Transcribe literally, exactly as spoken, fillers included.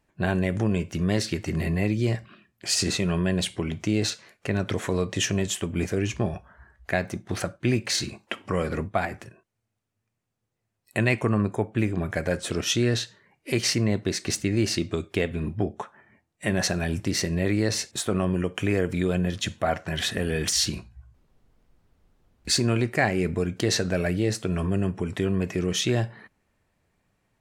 να ανέβουν οι τιμές για την ενέργεια στις Ηνωμένες Πολιτείες και να τροφοδοτήσουν έτσι τον πληθωρισμό, κάτι που θα πλήξει τον πρόεδρο Biden. Ένα οικονομικό πλήγμα κατά της Ρωσίας έχει συνέπειες και στη Δύση, είπε ο Kevin Book, ένας αναλυτής ενέργειας στον όμιλο Clearview Energy Partners ελ ελ σι. Συνολικά, οι εμπορικές ανταλλαγές των ΗΠΑ με τη Ρωσία